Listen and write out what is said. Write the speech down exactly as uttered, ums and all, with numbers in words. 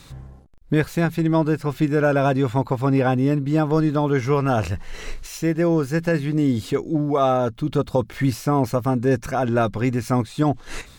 Merci infiniment d'être fidèle à la radio francophone iranienne. Bienvenue dans le journal. Céder aux États-Unis ou à toute autre puissance afin d'être à l'abri des sanctions,